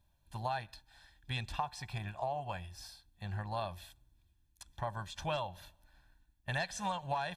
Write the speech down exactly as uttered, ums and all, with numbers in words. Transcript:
Delight, be intoxicated always in her love. Proverbs twelve. An excellent wife